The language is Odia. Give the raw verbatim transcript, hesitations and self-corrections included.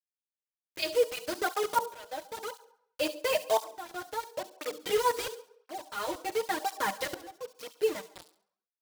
ସେହି ବିଦୁଷକଙ୍କ ପ୍ରଦର୍ଶନ ଏତେ ଅସଙ୍ଗତ ଓ କୃତ୍ରିମ ଯେ ମୁଁ ଆଉ କେବେ ତାଙ୍କ କାର୍ଯ୍ୟକ୍ରମକୁ ଯିବି ନାହିଁ।